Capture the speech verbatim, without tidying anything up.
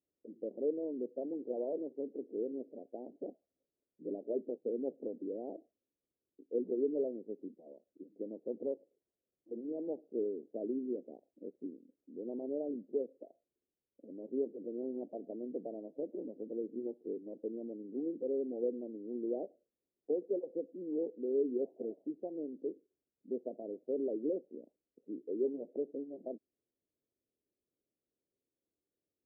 el terreno donde estamos enclavados nosotros, que es nuestra casa, de la cual poseemos propiedad, el gobierno la necesitaba, y que nosotros teníamos que salir de acá, es decir, de una manera impuesta. Nos dijo que teníamos un apartamento para nosotros, nosotros le dijimos que no teníamos ningún interés de movernos a ningún lugar, porque el objetivo de ellos es precisamente desaparecer la iglesia. Es decir, ellos me ofrecen un apartamento